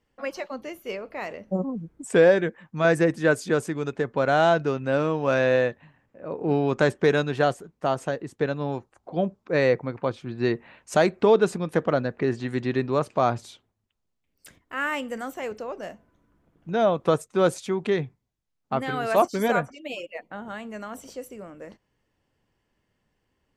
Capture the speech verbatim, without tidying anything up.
Realmente aconteceu, cara. Sério? Mas aí tu já assistiu a segunda temporada ou não? É, ou tá esperando já, tá sa- esperando, com- é, como é que eu posso te dizer? Sair toda a segunda temporada, né? Porque eles dividiram em duas partes. Ah, ainda não saiu toda? Não, tu, ass- tu assistiu o quê? A Não, prim- eu Só a assisti só a primeira? primeira. Aham, ainda não assisti a segunda.